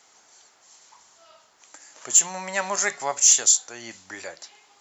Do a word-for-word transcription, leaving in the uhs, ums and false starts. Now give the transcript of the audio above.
почему у меня мужик вообще стоит блядь